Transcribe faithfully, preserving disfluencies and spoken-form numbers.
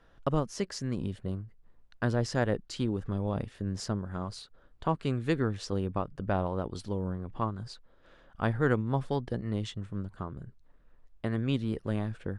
About six in the evening, as I sat at tea with my wife in the summer house, talking vigorously about the battle that was lowering upon us, I heard a muffled detonation from the common, and immediately after,